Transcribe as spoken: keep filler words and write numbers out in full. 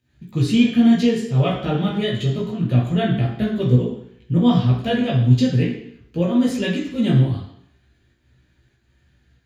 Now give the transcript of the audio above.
ᱠᱩᱥᱤᱭᱟᱜ ᱠᱟᱱᱟ ᱡᱮ ᱥᱟᱣᱟᱨ ᱛᱟᱞᱢᱟ ᱨᱮᱭᱟᱜ ᱡᱚᱛᱚᱠᱷᱚᱱ ᱜᱟᱹᱠᱷᱩᱲᱟᱱ ᱰᱟᱠᱛᱟᱨ ᱠᱚᱫᱚ ᱱᱚᱣᱟ ᱦᱟᱯᱛᱟ ᱨᱮᱭᱟᱜ ᱢᱩᱪᱟᱹᱫ ᱨᱮ ᱯᱚᱨᱟᱢᱮᱥ ᱞᱟᱹᱜᱤᱫ ᱠᱚ ᱧᱟᱢᱚᱜᱼᱟ ᱾